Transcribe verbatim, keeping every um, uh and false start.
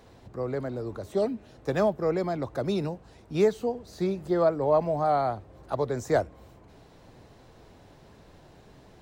problemas en la educación, tenemos problemas en los caminos y eso sí que lo vamos a, a potenciar.